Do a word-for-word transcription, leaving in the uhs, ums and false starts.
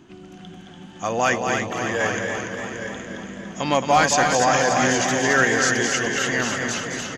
I like being creative. On my bicycle I have used various digital cameras.